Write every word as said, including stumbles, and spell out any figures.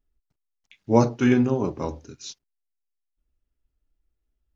What do you know about this?